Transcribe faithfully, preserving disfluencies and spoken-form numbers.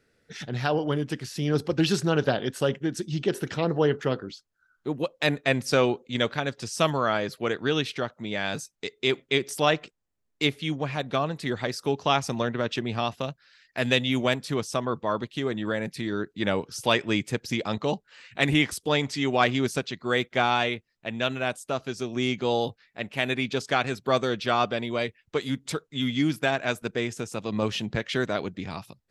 and how it went into casinos, but there's just none of that. It's like it's, he gets the convoy of truckers. And and so, you know, kind of to summarize what it really struck me as, it, it it's like if you had gone into your high school class and learned about Jimmy Hoffa, and then you went to a summer barbecue and you ran into your, you know, slightly tipsy uncle, and he explained to you why he was such a great guy and none of that stuff is illegal, and Kennedy just got his brother a job anyway, but you you use that as the basis of a motion picture, that would be Hoffa.